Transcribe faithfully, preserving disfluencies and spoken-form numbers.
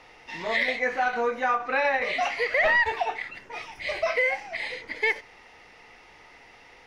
Mummy के साथ हो गया प्रैंक।